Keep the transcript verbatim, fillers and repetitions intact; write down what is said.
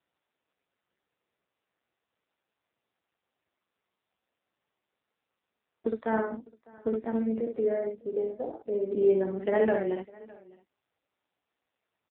Justa, justamente te iba a decir eso, eh, y la mujer lo relaciona.